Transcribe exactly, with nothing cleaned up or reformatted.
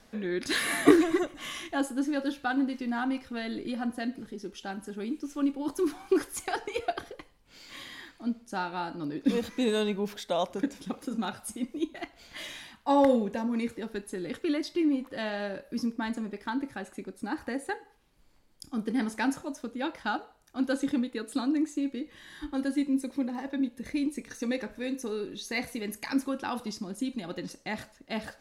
Nicht. Also das wird eine spannende Dynamik, weil ich habe sämtliche Substanzen schon intus, die ich brauche, zum Funktionieren. Und Sarah noch nicht. Ich bin noch nicht aufgestartet. Ich glaube, das macht sie nie. Oh, da muss ich dir erzählen. Ich bin letztens mit äh, unserem gemeinsamen Bekanntenkreis zu Nacht essen. Und dann haben wir es ganz kurz von dir gehabt. Und dass ich mit ihr zu London war. Und dass ich dann so gefunden habe, mit den Kindern, ich bin ja mega gewöhnt, so sechs, wenn es ganz gut läuft, ist es mal sieben, aber dann ist es echt, echt